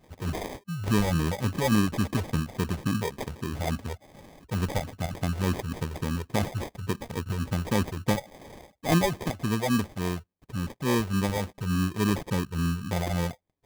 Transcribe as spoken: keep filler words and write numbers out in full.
genre, a genre which is different for different books. For example, there's a chapter about translation for the genre, plus the books that are being translated. But and those chapters are wonderful kind of stories, and they're often you illustrate them by